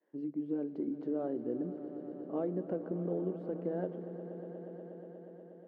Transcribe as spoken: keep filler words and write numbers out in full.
güzelce icra edelim. Aynı takımda olursak eğer